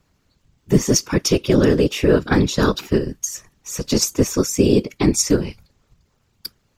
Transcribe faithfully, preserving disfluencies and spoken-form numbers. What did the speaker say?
This is particularly true of unshelled foods, such as thistle seed and suet.